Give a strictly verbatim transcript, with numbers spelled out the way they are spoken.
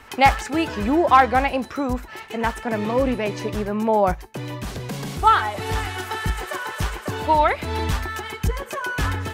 Next week, you are gonna improve, and that's gonna motivate you even more. Five, four,